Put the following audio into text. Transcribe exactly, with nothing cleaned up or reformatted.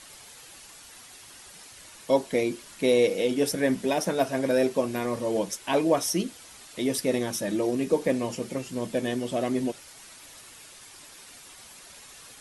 Ok, que ellos reemplazan la sangre de él con nanorobots. Algo así ellos quieren hacer. Lo único que nosotros no tenemos ahora mismo.